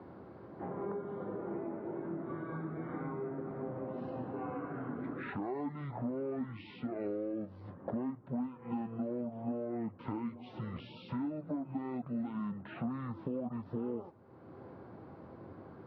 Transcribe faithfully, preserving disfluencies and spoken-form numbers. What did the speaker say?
Charlie Royce of Great Britain and Northern Ireland takes the silver medal in three forty-four.